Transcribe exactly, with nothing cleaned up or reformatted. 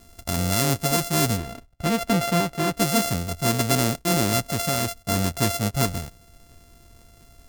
And now for radio. Place yourself for a position before beginning any exercise or nutrition program.